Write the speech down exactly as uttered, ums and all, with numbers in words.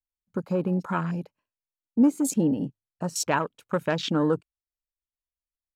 deprecating pride. Missus Heaney, a stout professional look